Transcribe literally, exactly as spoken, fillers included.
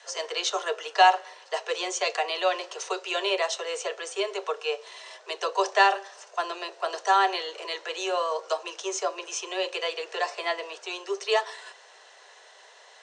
Entre ellos replicar la experiencia de Canelones, que fue pionera, yo le decía al presidente, porque me tocó estar cuando, me, cuando estaba en el, en el periodo dos mil quince a dos mil diecinueve, que era directora general del Ministerio de Industria.